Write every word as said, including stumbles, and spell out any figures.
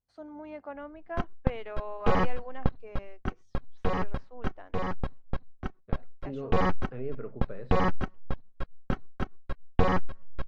son muy económicas, pero hay algunas que, que se resultan. Claro. No, a mí me preocupa eso.